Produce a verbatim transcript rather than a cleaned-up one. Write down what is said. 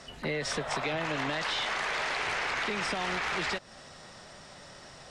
Yes, it's a game and match. King Song was down.